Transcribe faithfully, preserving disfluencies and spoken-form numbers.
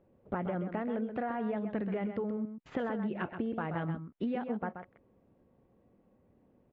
Padamkan lentera yang tergantung, selagi api padam, ia umpat.